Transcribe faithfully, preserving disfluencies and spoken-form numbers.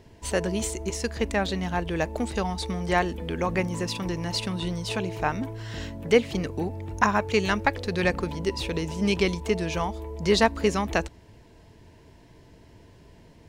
Sadris est secrétaire générale de la Conférence mondiale de l'Organisation des Nations Unies sur les femmes. Delphine O a rappelé l'impact de la Covid sur les inégalités de genre déjà présentes à